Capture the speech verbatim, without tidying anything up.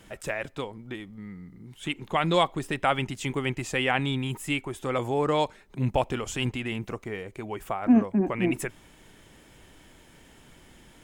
Eh certo, sì, quando a questa età, venticinque ventisei anni, inizi questo lavoro, un po' te lo senti dentro che, che vuoi farlo, mm-hmm. quando inizi